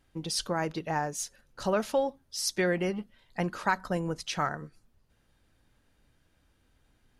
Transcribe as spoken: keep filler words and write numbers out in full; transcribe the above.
described it as colorful, spirited, and crackling with charm.